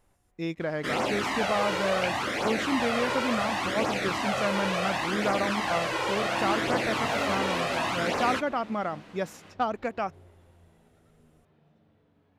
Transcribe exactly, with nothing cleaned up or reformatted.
एक रहेगा। फिर इसके बाद ओशन डेवियर का भी नाम बहुत इंटरेस्टिंग सा है, मैं नाम भूल जा रहा हूँ। तो चारकट ऐसा कुछ नाम है, चारकट आत्माराम, यस चारकट।